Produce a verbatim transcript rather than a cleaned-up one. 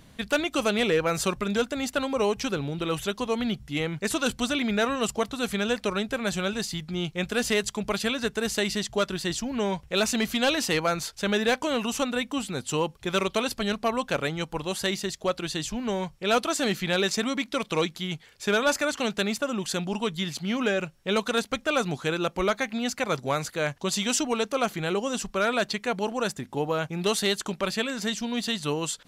El británico Daniel Evans sorprendió al tenista número ocho del mundo, el austriaco Dominic Thiem, eso después de eliminarlo en los cuartos de final del torneo internacional de Sydney, en tres sets con parciales de tres seis, seis cuatro y seis uno. En las semifinales Evans se medirá con el ruso Andrei Kuznetsov, que derrotó al español Pablo Carreño por dos seis, seis cuatro y seis uno. En la otra semifinal el serbio Viktor Troicki se verá las caras con el tenista de Luxemburgo Gilles Müller. En lo que respecta a las mujeres, la polaca Agnieszka Radwanska consiguió su boleto a la final luego de superar a la checa Bárbara Strykova en dos sets con parciales de seis uno y seis dos.